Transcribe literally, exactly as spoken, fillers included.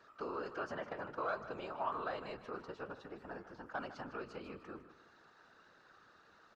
তো দেখতে পাচ্ছেন একটা এখানে তো একদমই অনলাইনে চলছে সরাসরি, এখানে দেখতে পাচ্ছেন কানেকশন রয়েছে ইউটিউব।